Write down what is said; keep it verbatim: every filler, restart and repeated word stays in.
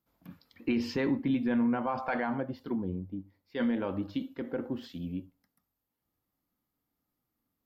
Esse utilizzano una vasta gamma di strumenti, sia melodici che percussivi.